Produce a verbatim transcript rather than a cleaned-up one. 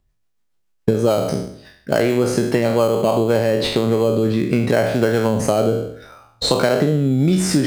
Exato. Aí você tem agora o Pablo Verrete, que é um jogador de, entre aspas, idade avançada. Só cara tem um míssil